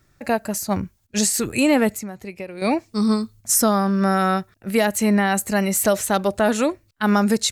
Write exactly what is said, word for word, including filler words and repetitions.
Tak aká som. Že sú iné veci ma triggerujú. Uh-huh. Som uh, viacej na strane self-sabotážu a mám väčší